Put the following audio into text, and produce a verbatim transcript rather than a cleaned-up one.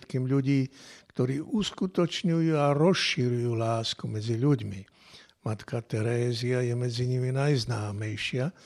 Takým ľudí, ktorí uskutočňujú a rozširujú lásku medzi ľuďmi. Matka Terézia je medzi nimi najznámejšia,